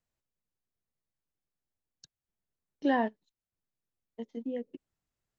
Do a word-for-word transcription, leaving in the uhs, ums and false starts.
Claro, ese día.